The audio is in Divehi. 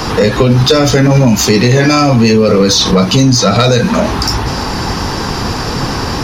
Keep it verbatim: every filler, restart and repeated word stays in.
އެކުއްޖާ ފެނުމުން ފިރިހެނާއަށް ވީވަރުވެސް ވަކިން ސަހަލެއް ނޫން